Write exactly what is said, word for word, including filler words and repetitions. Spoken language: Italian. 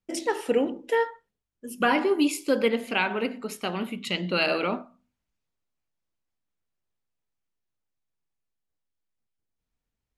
Invece la frutta, sbaglio, ho visto delle fragole che costavano sui cento euro.